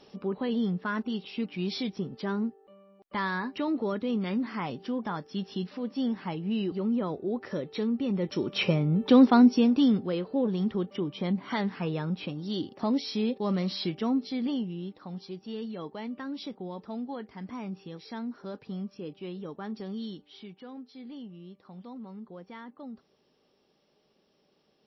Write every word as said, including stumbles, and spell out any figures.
不会引发地区局势紧张。答：中国对南海诸岛及其附近海域拥有无可争辩的主权，中方坚定维护领土主权和海洋权益，同时我们始终致力于同直接有关当事国通过谈判协商和平解决有关争议，始终致力于同东盟国家共同